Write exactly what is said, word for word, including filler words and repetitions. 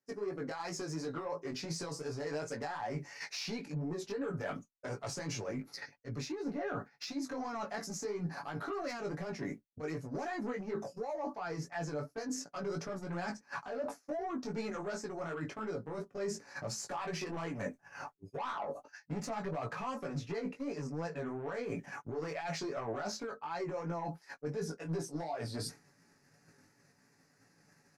Basically, if a guy says he's a girl and she still says, hey, that's a guy, she misgendered them, uh, essentially. But she doesn't care. She's going on X and saying, I'm currently out of the country, but if what I've written here qualifies as an offense under the terms of the new act, I look forward to being arrested when I return to the birthplace of Scottish Enlightenment. Wow. You talk about confidence. J K is letting it rain. Will they actually arrest her? I don't know. But this, this law is just...